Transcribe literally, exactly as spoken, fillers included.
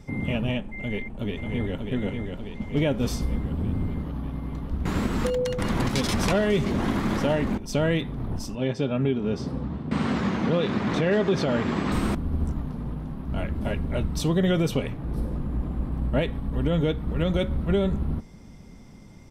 Hang on, hang on. Okay, okay, okay, here we go, okay, here we go, here we go. Okay, okay. We got this. Sorry, sorry, sorry. Like I said, I'm new to this. Really, terribly sorry. Alright, alright, alright, so we're gonna go this way. Right? We're doing good, we're doing good, we're doing...